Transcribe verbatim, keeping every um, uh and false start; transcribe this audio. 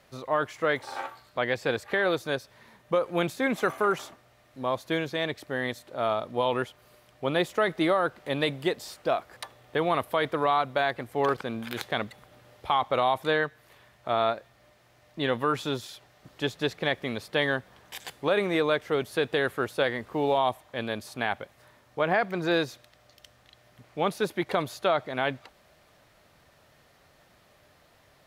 Arc strikes, like I said, it's carelessness. But when students are first, well, students and experienced uh, welders, when they strike the arc and they get stuck, they want to fight the rod back and forth and just kind of pop it off there, uh, you know, versus just disconnecting the stinger, letting the electrode sit there for a second, cool off, and then snap it. What happens is, once this becomes stuck, and I,